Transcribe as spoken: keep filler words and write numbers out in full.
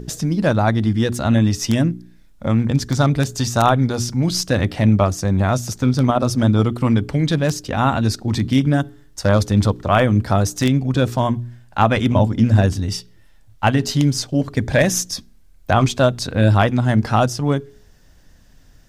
Die Niederlage, die wir jetzt analysieren, ähm, insgesamt lässt sich sagen, dass Muster erkennbar sind. Ja, es ist das dritte Mal, dass man in der Rückrunde Punkte lässt. Ja, alles gute Gegner, zwei aus den Top drei und K S C in guter Form, aber eben auch inhaltlich. Alle Teams hoch gepresst, Darmstadt, äh, Heidenheim, Karlsruhe.